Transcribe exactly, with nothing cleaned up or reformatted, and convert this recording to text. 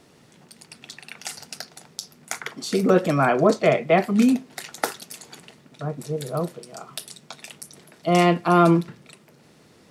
She looking like, what's that? That for me? If I can get it open, y'all. And um,